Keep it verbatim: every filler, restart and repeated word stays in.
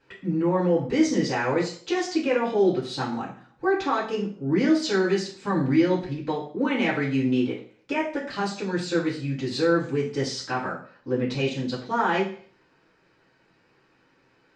Normal business hours just to get a hold of someone. We're talking real service from real people whenever you need it. Get the customer service you deserve with Discover. Limitations apply.